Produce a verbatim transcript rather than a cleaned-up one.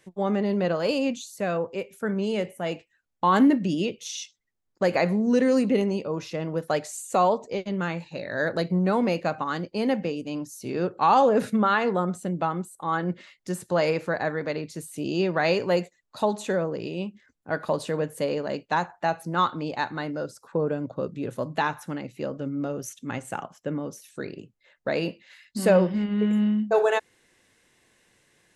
woman in middle age. So it, for me, it's like on the beach, like I've literally been in the ocean with like salt in my hair, like no makeup on, in a bathing suit, all of my lumps and bumps on display for everybody to see, right? Like culturally, our culture would say like that, that's not me at my most quote unquote beautiful. That's when I feel the most myself, the most free. Right. So, mm-hmm. so when I